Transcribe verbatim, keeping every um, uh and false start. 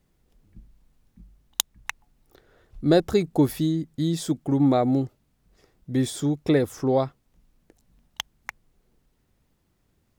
Metrik kofi i suklum mamu besu klɛ flua.